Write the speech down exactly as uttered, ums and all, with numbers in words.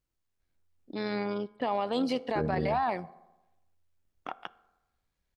Hum, então, além de trabalhar,